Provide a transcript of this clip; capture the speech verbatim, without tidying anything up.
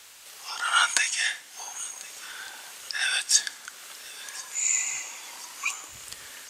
Orhan Teke. Evet.